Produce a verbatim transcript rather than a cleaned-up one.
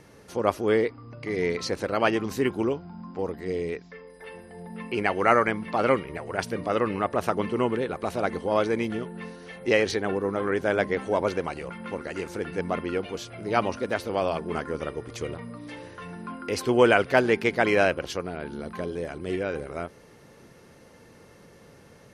Fora fue que se cerraba ayer un círculo porque inauguraron en Padrón, inauguraste en Padrón una plaza con tu nombre, la plaza en la que jugabas de niño, y ayer se inauguró una glorieta en la que jugabas de mayor, porque allí enfrente en Barbillón, pues digamos que te has tomado alguna que otra copichuela. Estuvo el alcalde, qué calidad de persona, el alcalde Almeida, de verdad.